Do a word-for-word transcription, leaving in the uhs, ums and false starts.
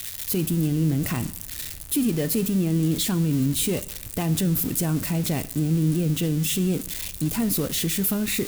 最低年龄门槛。具体的最低年龄尚未明确，但政府将开展年龄验证试验，以探索实施方式